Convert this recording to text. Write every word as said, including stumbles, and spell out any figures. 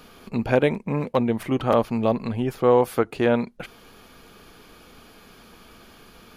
In Paddington und dem Flughafen London Heathrow verkehren